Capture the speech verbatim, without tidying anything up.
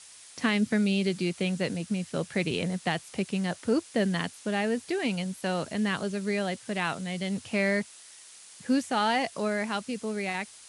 time for me to do things that make me feel pretty. And if that's picking up poop, then that's what I was doing. And so, and that was a reel I put out, and I didn't care who saw it or how people reacted